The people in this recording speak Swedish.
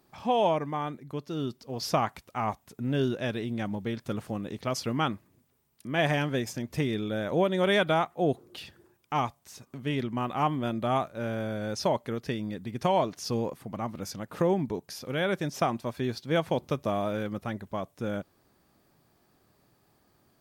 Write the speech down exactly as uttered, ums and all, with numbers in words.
har man gått ut och sagt att nu är det inga mobiltelefoner i klassrummen. Med hänvisning till eh, ordning och reda och att vill man använda eh, saker och ting digitalt så får man använda sina Chromebooks. Och det är rätt intressant varför just vi har fått detta eh, med tanke på att eh,